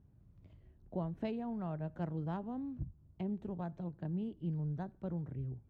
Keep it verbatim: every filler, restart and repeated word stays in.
Quan feia una hora que rodàvem, hem trobat el camí inundat per un riu.